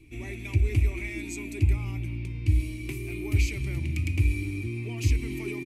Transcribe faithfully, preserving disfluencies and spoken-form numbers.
Right now, wave your hands unto God and worship Him. Worship Him for your